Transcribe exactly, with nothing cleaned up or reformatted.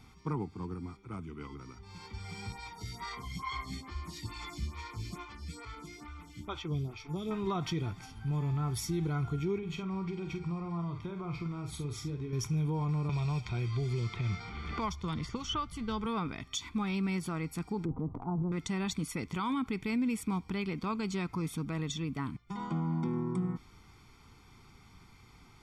prvog programa Radio Beograda. Počíval našu daran Lačirat. Moro navsi Branko Đurića nođira čuk noramano tebašu na sosijadi vesnevo noramano taj buvlo tem. Poštovani slušalci, dobro vam veče. Moje ime je Zorica Kubitek, a za večerašnji Svet Roma pripremili smo pregled događaja koji su obeležili dan.